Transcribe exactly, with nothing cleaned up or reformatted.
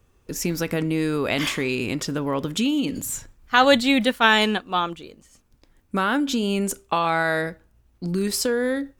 it seems like a new entry into the world of jeans. How would you define mom jeans? Mom jeans are looser